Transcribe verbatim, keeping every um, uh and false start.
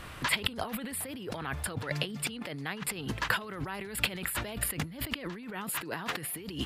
taking over the city on October eighteenth and nineteenth. Coda riders can expect significant reroutes throughout the city.